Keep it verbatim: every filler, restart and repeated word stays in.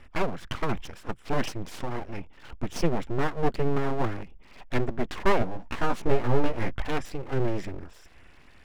I was conscious of flushing slightly, but she was not looking my way, and the betrayal caused me only a passing uneasiness.